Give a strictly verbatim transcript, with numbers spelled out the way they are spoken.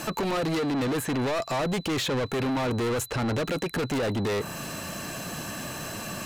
ಕನ್ಯಾಕುಮಾರಿಯಲ್ಲಿ ನೆಲೆಸಿರುವ ಆದಿಕೇಶವ ಪೆರುಮಾಳ್ ದೇವಸ್ಥಾನದ ಪ್ರತಿಕೃತಿಯಾಗಿದೆ.